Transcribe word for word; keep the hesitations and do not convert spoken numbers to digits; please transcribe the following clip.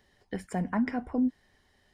ist sein Ankerpunkt